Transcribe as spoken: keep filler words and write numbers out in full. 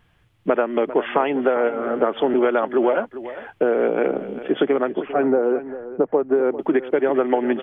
Mme Courchaine dans, dans son nouvel emploi. Euh, c'est sûr que Mme Courchaine n'a pas de, beaucoup d'expérience dans le monde municipal.